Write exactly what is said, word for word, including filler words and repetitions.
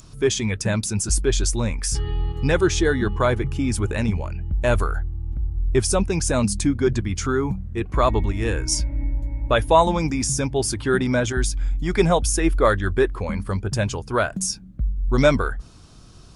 phishing attempts, and suspicious links. Never share your private keys with anyone, ever. If something sounds too good to be true, it probably is. By following these simple security measures, you can help safeguard your Bitcoin from potential threats. Remember,